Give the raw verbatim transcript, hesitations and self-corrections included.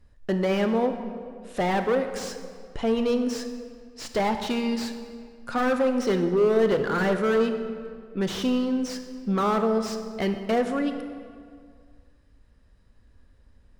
enamel, fabrics, paintings, statues, carvings in wood and ivory, machines, models, and every